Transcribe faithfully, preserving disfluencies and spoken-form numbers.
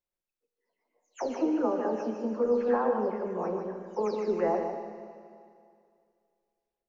Yn teimlo fel ti sy'n bwrw glaw yn y cymoedd o'r diwedd.